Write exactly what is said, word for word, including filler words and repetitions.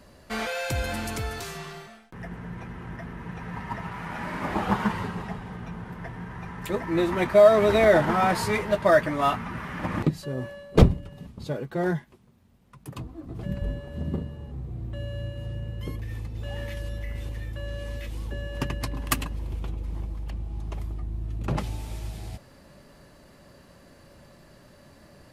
Oh, there's my car over there. Oh, I see it in the parking lot. So, start the car.